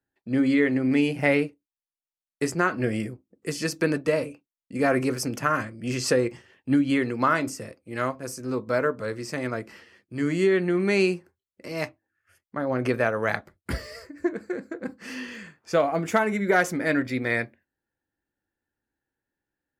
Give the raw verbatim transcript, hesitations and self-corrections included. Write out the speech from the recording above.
New year, new me, hey, it's not new you. It's just been a day. You got to give it some time. You should say new year, new mindset, you know? That's a little better, but if you're saying like new year, new me, eh, might want to give that a wrap. So I'm trying to give you guys some energy, man.